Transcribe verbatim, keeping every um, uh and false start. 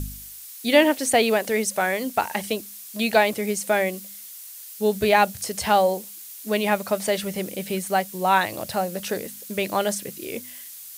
you don't have to say you went through his phone, but I think you going through his phone will be able to tell when you have a conversation with him if he's like lying or telling the truth and being honest with you.